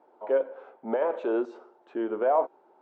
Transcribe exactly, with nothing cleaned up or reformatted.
matches to the valve.